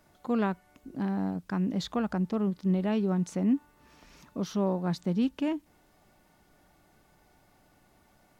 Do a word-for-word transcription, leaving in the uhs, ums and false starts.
eskola, uh, kan, eskola kantorut nera joan zen, oso gazterike,